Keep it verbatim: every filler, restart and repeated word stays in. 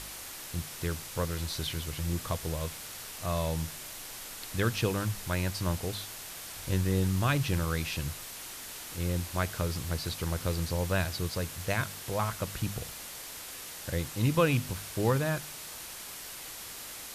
They're brothers and sisters, which I knew a couple of. Um, their children, my aunts and uncles, and then my generation, and my cousin, my sister, my cousins, all that. So it's like that block of people, right? Anybody before that,